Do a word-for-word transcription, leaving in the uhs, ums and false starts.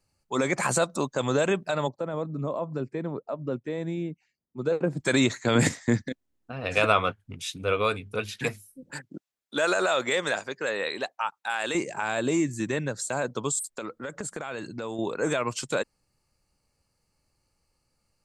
ولو جيت حسبته كمدرب انا مقتنع برضه ان هو افضل تاني افضل تاني مدرب في التاريخ كمان. لا يا جدع، ما مش الدرجه دي، ما تقولش كده. لا لا لا، هو جامد على فكره يعني. لا ع- علي علي زيدان نفسها، انت بص، انت ركز كده على، لو رجع الماتشات